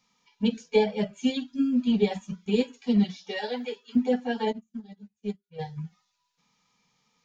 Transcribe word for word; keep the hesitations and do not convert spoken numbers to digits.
Mit der erzielten Diversität können störende Interferenzen reduziert werden.